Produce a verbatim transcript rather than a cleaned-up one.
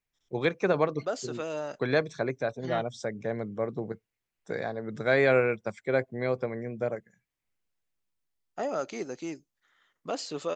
وغير كده برضه بس ف الكلية بتخلّيك تعتمد إمم. على نَفْسك جامد برضه بت يعني بتغيّر تفكيرك مِيّة وتمانين درجة. أيوه أكيد، أكيد. بس ف